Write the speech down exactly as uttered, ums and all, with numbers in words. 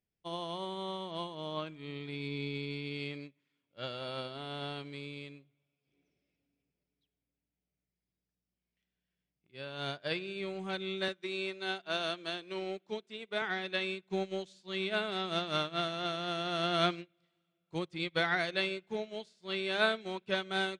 الضالين آمين. يا أيها الذين آمنوا كتب عليكم الصيام كتب عليكم الصيام كما